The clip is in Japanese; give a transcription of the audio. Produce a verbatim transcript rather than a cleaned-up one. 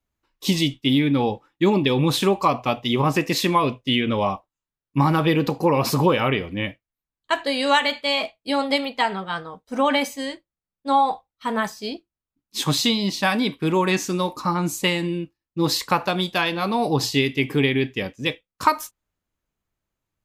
記事っていうのを読んで面白かったって言わせてしまうっていうのは学べるところはすごいあるよね。あと言われて読んでみたのがあの、プロレスの話。初心者にプロレスの観戦の仕方みたいなのを教えてくれるってやつで、かつ